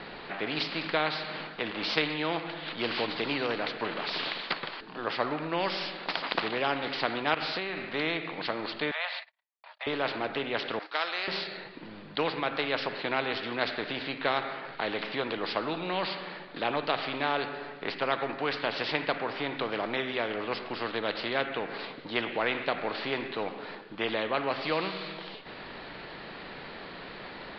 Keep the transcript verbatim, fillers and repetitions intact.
características, el diseño y el contenido de las pruebas. Los alumnos deberán examinarse de, como saben ustedes, de las materias troncales, dos materias opcionales y una específica a elección de los alumnos. La nota final estará compuesta el sesenta por ciento de la media de los dos cursos de bachillerato y el cuarenta por ciento de la evaluación.